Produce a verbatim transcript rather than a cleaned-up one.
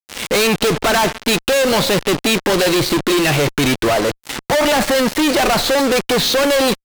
en que practiquemos este tipo de disciplinas espirituales, por la sencilla razón de que son el